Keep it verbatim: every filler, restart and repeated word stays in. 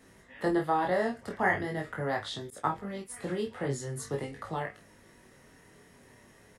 The Nevada Department of Corrections operates three prisons within Clark